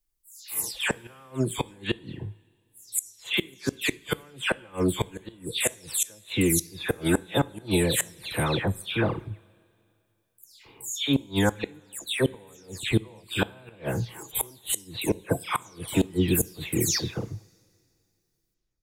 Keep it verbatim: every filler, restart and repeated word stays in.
Melankoleri. Cirkus tyckans melankoleri. Älska cirkusen. Ännu mer älskar han äpplen. Ingrid var en privatlärare. Hon trivs inte alls i livet på cirkusen.